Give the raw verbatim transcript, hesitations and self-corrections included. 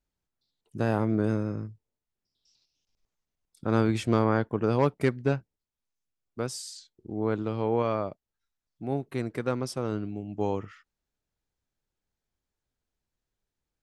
لا يا عم، انا ما بيجيش معايا معايا كل ده، هو الكبده بس، واللي هو ممكن كده مثلا الممبار.